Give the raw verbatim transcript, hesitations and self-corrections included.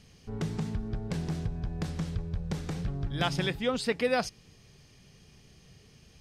La selección se queda